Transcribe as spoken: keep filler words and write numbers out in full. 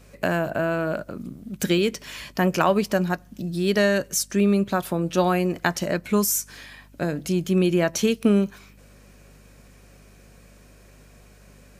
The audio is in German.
Äh, äh, dreht, dann glaube ich, dann hat jede Streaming-Plattform, Joyn, R T L Plus, äh, die, die Mediatheken,